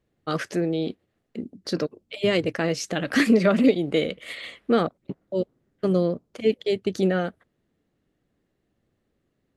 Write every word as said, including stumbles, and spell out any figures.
まあ、普通に、ちょっと エーアイ で返したら感じ悪いんで、まあ、こうその定型的な